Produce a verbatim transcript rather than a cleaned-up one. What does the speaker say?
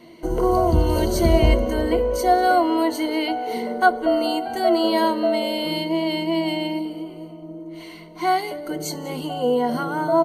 मुझे तो ले चलो मुझे अपनी दुनिया में, है कुछ नहीं यहाँ।